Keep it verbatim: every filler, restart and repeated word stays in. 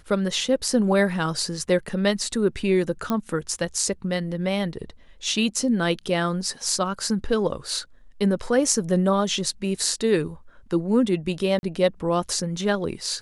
From the ships and warehouses there commenced to appear the comforts that sick men demanded, sheets and nightgowns, socks and pillows. In the place of the nauseous beef stew, the wounded began to get broths and jellies.